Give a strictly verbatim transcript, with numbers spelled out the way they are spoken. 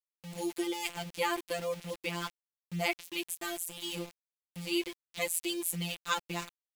ગૂગલે અગિયાર કરોડ રૂપિયા નેટફ્લિક્સના CEO read હેસ્ટિંગ્સને આપ્યા.